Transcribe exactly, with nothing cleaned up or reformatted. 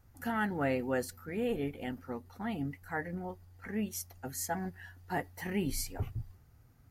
Conway was created and proclaimed Cardinal Priest of San Patricio.